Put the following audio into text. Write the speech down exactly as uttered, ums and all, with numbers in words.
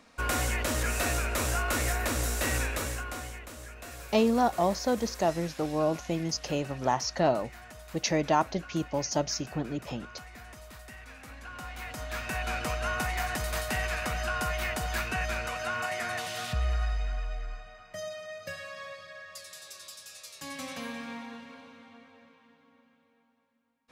Ayla also discovers the world-famous cave of Lascaux, which her adopted people subsequently paint.